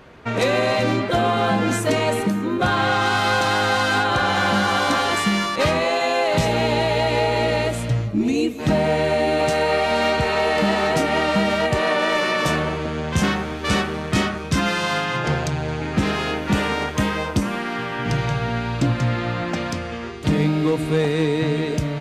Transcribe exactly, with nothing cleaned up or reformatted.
entonces más es mi fe. Tengo fe